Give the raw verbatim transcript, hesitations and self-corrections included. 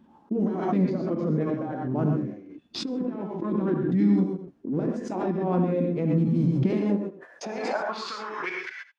We'll wrap things up with some mailbag Monday. So without further ado, let's dive on in and we begin today's episode with